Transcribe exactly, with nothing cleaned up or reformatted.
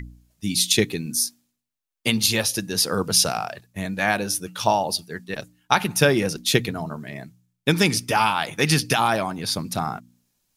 these chickens ingested this herbicide, and that is the cause of their death. I can tell you as a chicken owner, man, them things die. They just die on you sometime.